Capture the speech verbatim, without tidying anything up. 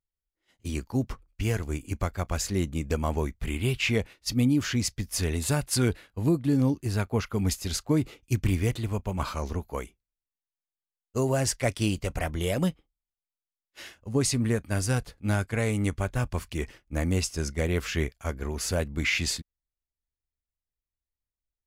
Якуб, первый и пока последний домовой Приречья, сменивший специализацию, выглянул из окошка мастерской и приветливо помахал рукой. «У вас какие-то проблемы?» Восемь лет назад на окраине Потаповки, на месте сгоревшей агроусадьбы Счастливой,